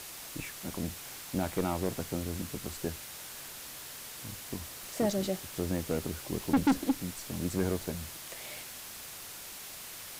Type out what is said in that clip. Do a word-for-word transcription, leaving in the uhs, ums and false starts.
když jako nějaký názor, tak ten řezník to prostě se řeže. Přes něj to je trošku jako víc, víc, víc vyhrocený.